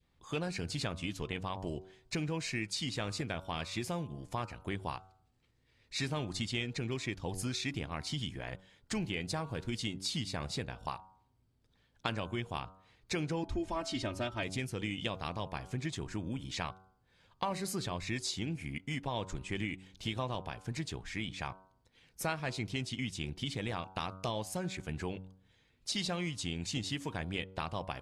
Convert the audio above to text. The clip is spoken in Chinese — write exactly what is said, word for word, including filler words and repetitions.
河南省气象局昨天发布郑州市气象现代化“十三五”发展规划。“十三五”期间，郑州市投资 十点二七亿元，重点加快推进气象现代化。按照规划，郑州突发气象灾害监测率要达到 百分之九十五 以上，二十四小时晴雨预报准确率提高到 百分之九十 以上，灾害性天气预警提前量达到三十分钟，气象预警信息覆盖面达到百